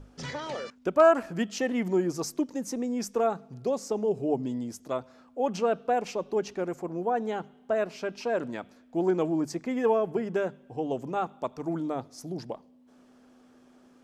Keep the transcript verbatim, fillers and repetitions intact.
Тепер від чарівної заступниці міністра до самого міністра. Отже, перша точка реформування – перше червня, коли на вулиці Києва вийде головна патрульна служба.